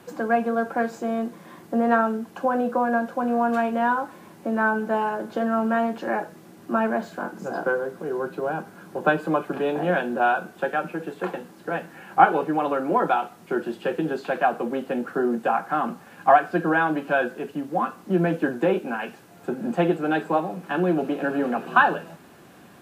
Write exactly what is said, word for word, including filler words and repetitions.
Just a regular person, and then I'm twenty going on twenty-one right now, and I'm the general manager at my restaurant. So. That's very, very cool. You worked your way up. Well, thanks so much for being here, and uh, check out Church's Chicken. It's great. All right, well, if you want to learn more about Church's Chicken, just check out the weekend crew dot com. All right, stick around, because if you want you to make your date night to, and take it to the next level, Emily will be interviewing a pilot